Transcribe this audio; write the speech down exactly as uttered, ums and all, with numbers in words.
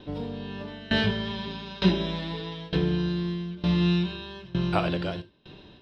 Aalagaan.